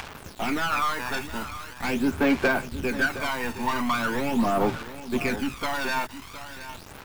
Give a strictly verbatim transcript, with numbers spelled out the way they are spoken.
I'm not Hare Krishna. I just think that, that that guy is one of my role models because he started out